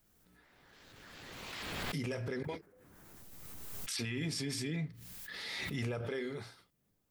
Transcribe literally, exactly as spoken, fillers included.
Y la pregunta, sí, sí, sí. Y la pregunta,